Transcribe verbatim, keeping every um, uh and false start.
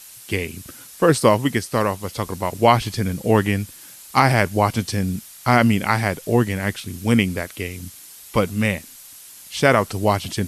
game. First off, we could start off by talking about Washington and Oregon. I had Washington, I mean, I had Oregon actually winning that game, but man, shout out to Washington